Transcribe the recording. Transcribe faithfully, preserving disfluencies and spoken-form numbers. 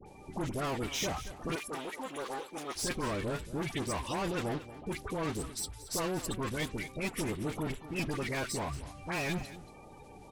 Valve shut, but separator reaches a high level, it closes, so as to prevent the entry of liquid into the gas line, and